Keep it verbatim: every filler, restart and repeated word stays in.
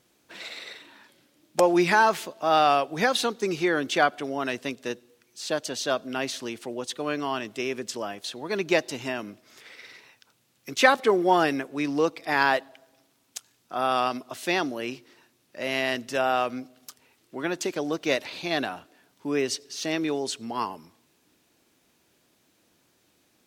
Well, we have uh, we have something here in chapter one, I think, that sets us up nicely for what's going on in David's life. So we're going to get to him. In chapter one, we look at um, a family, and um, we're going to take a look at Hannah, who is Samuel's mom.